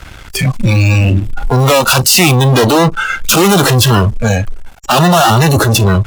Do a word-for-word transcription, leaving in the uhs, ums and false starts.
같아요. 음, 뭔가 같이 있는데도 저희는 괜찮아요. 네. 아무 말 안 해도 괜찮아요.